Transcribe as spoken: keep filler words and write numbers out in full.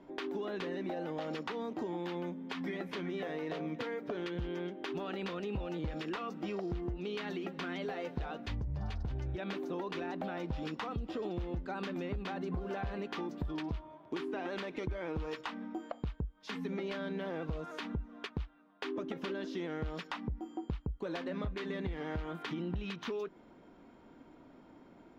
Pull them yellow and a go cool. Great for me, I them purple. Money, money, money, yeah, me love you. Me, I live my life, dog. Yeah, me so glad my dream come true. Cause me remember the bulla and the cup too. We style make a girl wet. She see me and nervous. Pocket full of share. Well, of them a billionaire. Skin bleach out.